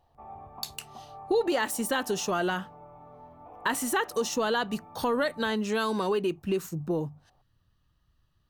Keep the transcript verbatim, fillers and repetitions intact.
Who be Asisat Oshoala? Asisat Oshoala be correct Nigerian woman where they play football.